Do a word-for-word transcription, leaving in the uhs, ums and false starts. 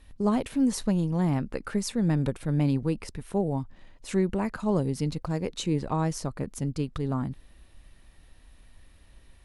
Light from the swinging lamp that Chris remembered from many weeks before threw black hollows into Claggett Chew's eye sockets and deeply lined